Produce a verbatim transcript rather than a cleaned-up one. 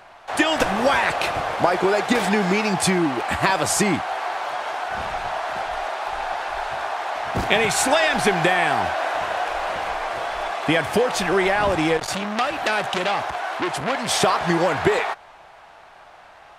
Still the whack. Michael, that gives new meaning to have a seat. And he slams him down. The unfortunate reality is he might not get up, which wouldn't shock me one bit.